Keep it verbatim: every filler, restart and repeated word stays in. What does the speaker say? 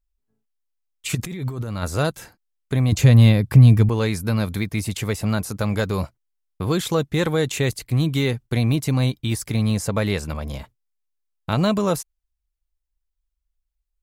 Четыре года назад, примечание, книга была издана в две тысячи восемнадцатом году, вышла первая часть книги «Примите мои искренние соболезнования». Она была